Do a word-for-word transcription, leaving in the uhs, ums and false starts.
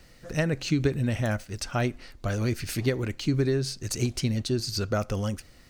and a cubit and a half its height. By the way, if you forget what a cubit is, it's eighteen inches. It's about the length